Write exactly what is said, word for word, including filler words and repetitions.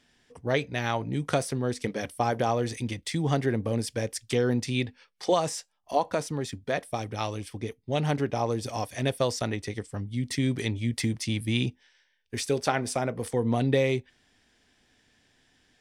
Right now, new customers can bet five dollars and get two hundred in bonus bets guaranteed. Plus, all customers who bet five dollars will get one hundred dollars off N F L Sunday Ticket from YouTube and YouTube T V. There's still time to sign up before Monday.